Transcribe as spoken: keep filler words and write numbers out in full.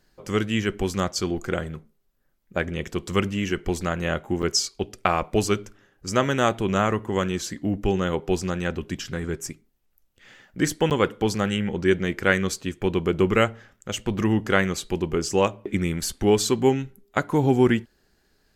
tvrdí, že pozná celú krajinu. Ak niekto tvrdí, že pozná nejakú vec od A po Z, znamená to nárokovanie si úplného poznania dotyčnej veci. Disponovať poznaním od jednej krajnosti v podobe dobra až po druhú krajnosť v podobe zla iným spôsobom, ako hovoriť